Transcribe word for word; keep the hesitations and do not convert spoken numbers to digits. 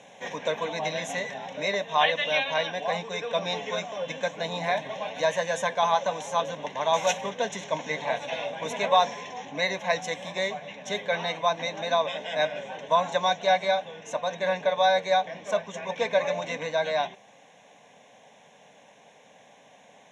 उत्तर पूर्वी दिल्ली से। मेरे फाइल फाइल में कहीं कोई कमी कोई दिक्कत नहीं है, जैसा जैसा कहा था उस हिसाब से भरा हुआ टोटल चीज़ कंप्लीट है। उसके बाद मेरी फाइल चेक की गई, चेक करने के बाद मे, मेरा बाउंड जमा किया गया, शपथ ग्रहण करवाया गया, सब कुछ ओके करके मुझे भेजा गया।